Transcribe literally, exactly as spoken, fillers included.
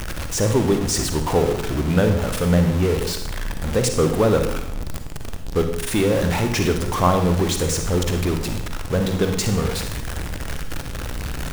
Several witnesses were called who had known her for many years, and they spoke well of her. But fear and hatred of the crime of which they supposed her guilty rendered them timorous.